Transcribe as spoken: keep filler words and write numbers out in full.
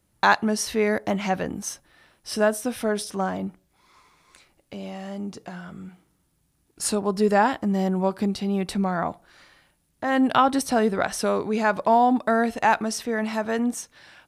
atmosphere, and heavens. So that's the first line. And um, so we'll do that, and then we'll continue tomorrow. And I'll just tell you the rest. So we have Om, earth, atmosphere, and heavens.